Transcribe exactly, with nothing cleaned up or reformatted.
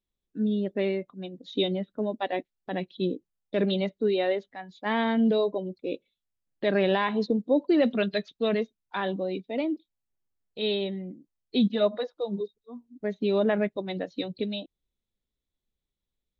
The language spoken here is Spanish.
Mi recomendación es como para, para que termines tu día descansando, como que te relajes un poco y de pronto explores algo diferente. Em, y yo pues con gusto recibo la recomendación que me